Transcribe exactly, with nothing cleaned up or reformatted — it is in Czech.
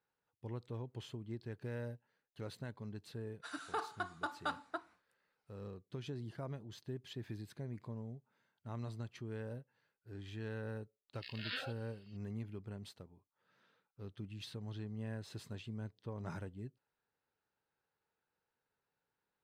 podle toho posoudit, jaké tělesné kondici vlastně vůbec je. To, že dýcháme ústy při fyzickém výkonu, nám naznačuje, že ta kondice není v dobrém stavu. Tudíž samozřejmě se snažíme to nahradit.